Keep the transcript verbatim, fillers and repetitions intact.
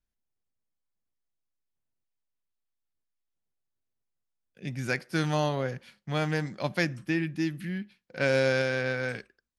Exactement, ouais. Moi-même, en fait, dès le début, heu